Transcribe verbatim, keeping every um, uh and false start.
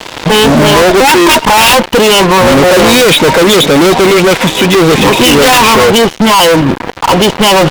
могут прав требовать. Ну, конечно, конечно, но это нужно в суде зафиксировать. Я вам объясняю, объясняю